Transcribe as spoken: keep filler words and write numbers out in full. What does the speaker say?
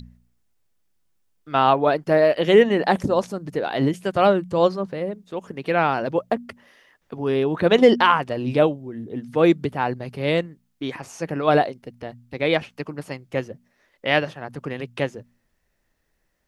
ما هو انت غير ان الاكل اصلا بتبقى لسه طالع طازه، فاهم، سخن كده على بقك. و... وكمان القعده، الجو، ال- الفايب بتاع المكان بيحسسك اللي هو لا، انت انت انت جاي عشان تاكل مثلا كذا، قاعد عشان هتاكل هناك كذا.